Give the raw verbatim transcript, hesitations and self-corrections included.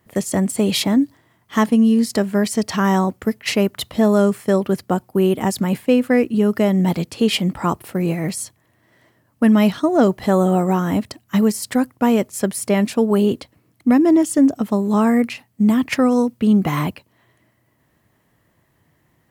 the sensation, having used a versatile brick-shaped pillow filled with buckwheat as my favorite yoga and meditation prop for years. When my Hullo pillow arrived, I was struck by its substantial weight, reminiscent of a large, natural beanbag.